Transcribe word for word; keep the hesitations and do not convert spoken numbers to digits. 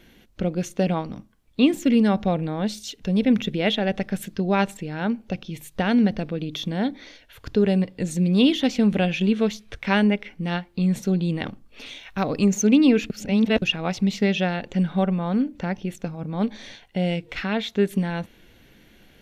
progesteronu. Insulinooporność to nie wiem, czy wiesz, ale taka sytuacja, taki stan metaboliczny, w którym zmniejsza się wrażliwość tkanek na insulinę. A o insulinie już słyszałaś. Myślę, że ten hormon, tak, jest to hormon, każdy z nas